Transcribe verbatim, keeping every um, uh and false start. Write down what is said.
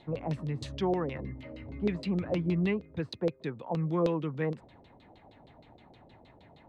as an historian gives him a unique perspective on world events